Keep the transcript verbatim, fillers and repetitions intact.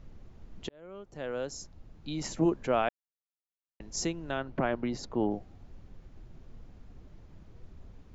Gerald Terrace, Eastwood Drive, and Xingnan Primary School.